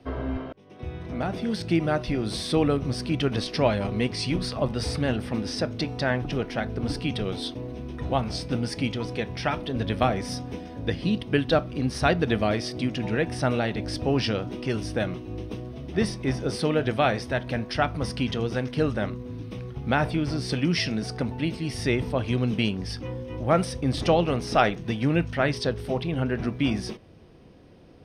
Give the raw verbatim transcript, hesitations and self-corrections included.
Matthews K. Matthews Solar Mosquito Destroyer makes use of the smell from the septic tank to attract the mosquitoes. Once the mosquitoes get trapped in the device, the heat built up inside the device due to direct sunlight exposure kills them. This is a solar device that can trap mosquitoes and kill them. Matthews' solution is completely safe for human beings. Once installed on site, the unit priced at fourteen hundred rupees